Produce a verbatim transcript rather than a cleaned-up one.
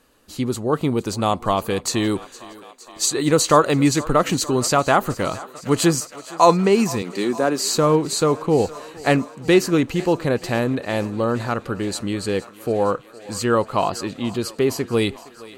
he was working with this nonprofit to, you know, start a music production school in South Africa, which is amazing, dude. That is so, so cool. And basically people can attend and learn how to produce music for zero cost. It, you just basically